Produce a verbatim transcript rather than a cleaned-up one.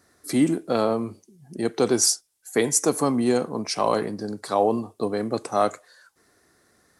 Viel. Ähm, ich habe da das Fenster vor mir und schaue in den grauen Novembertag.